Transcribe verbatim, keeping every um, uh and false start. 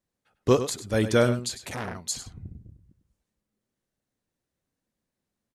But they don't count.